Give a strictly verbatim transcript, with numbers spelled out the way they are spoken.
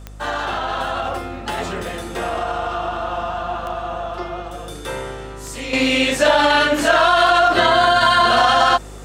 Measuring love. Seasons of